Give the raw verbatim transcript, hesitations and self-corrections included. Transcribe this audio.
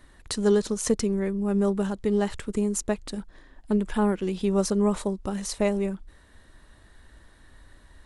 to the little sitting room where Milburgh had been left with the inspector, and apparently he was unruffled by his failure.